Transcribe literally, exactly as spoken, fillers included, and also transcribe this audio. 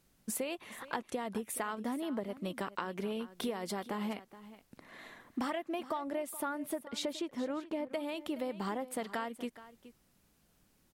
से अत्यधिक सावधानी बरतने का आग्रह किया जाता है। भारत में कांग्रेस सांसद शशि थरूर कहते हैं कि वे भारत सरकार की